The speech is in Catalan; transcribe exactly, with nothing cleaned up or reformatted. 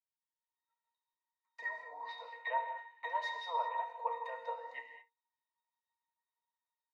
Té un gust delicat gràcies a la gran qualitat de la llet.